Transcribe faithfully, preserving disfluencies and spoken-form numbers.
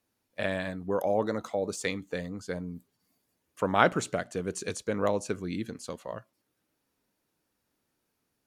and we're all going to call the same things. And from my perspective, it's it's been relatively even so far.